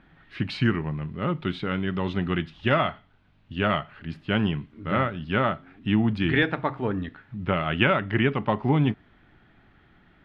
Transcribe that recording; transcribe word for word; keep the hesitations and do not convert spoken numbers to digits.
фиксированным, да, то есть они должны говорить «я», «я христианин», да, да «я иудей». Грета-поклонник. Да, а я Грета-поклонник.